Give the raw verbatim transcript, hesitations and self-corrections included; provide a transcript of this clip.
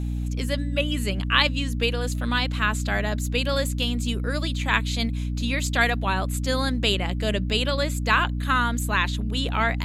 is amazing. I've used Betalist for my past startups. Betalist gains you early traction to your startup while it's still in beta. Go to betalist.com slash we are